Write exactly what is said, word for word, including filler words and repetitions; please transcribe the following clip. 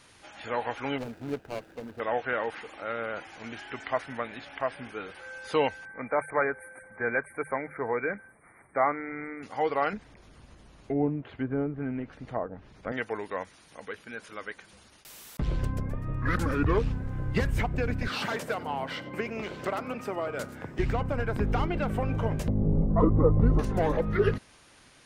Ich rauche auf Lunge, wenn es mir passt. Und ich rauche auf äh, und nicht so passen, wann ich passen will. So, und das war jetzt der letzte Song für heute. Dann haut rein. Und wir sehen uns in den nächsten Tagen. Danke, Bologa. Aber ich bin jetzt wieder weg. Lieben Hater, jetzt habt ihr richtig Scheiße am Arsch. Wegen Brand und so weiter. Ihr glaubt doch nicht, dass ihr damit davonkommt. Alter, dieses Mal habt ihr echt